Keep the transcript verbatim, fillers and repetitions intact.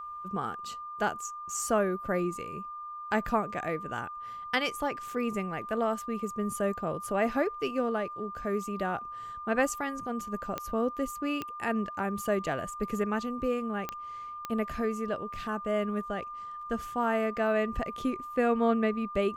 of March. That's so crazy. I can't get over that. And it's like freezing. Like the last week has been so cold. So I hope that you're like all cozied up. My best friend's gone to the Cotswold this week and I'm so jealous because imagine being like in a cozy little cabin with like the fire going, put a cute film on, maybe bake